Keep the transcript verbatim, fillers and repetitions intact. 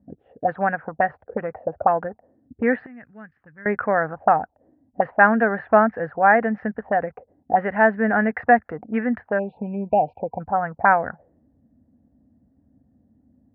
which, as one of her best critics has called it, piercing at once the very core of a thought, has found a response as wide and sympathetic as it has been unexpected even to those who knew best her compelling power.